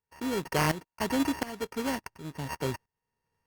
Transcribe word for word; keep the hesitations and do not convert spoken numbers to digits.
Field guide identified the correct interface.